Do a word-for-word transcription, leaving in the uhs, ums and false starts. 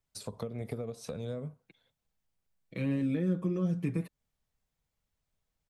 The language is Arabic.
بس فكرني كده بس اني لعبة. اللي هي كل واحد تتك.